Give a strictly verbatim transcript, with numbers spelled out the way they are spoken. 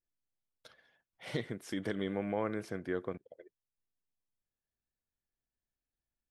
Sí, del mismo modo en el sentido contrario.